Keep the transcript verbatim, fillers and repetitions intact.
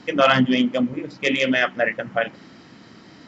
के दौरान जो इनकम हुई उसके लिए मैं अपना रिटर्न फाइल